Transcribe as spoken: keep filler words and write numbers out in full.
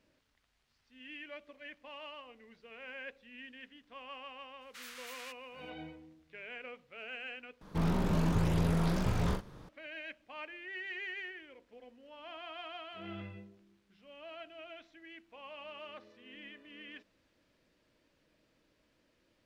Si le trépas nous est inévitable, quelle veine fait pâlir pour moi, je ne suis pas si mis.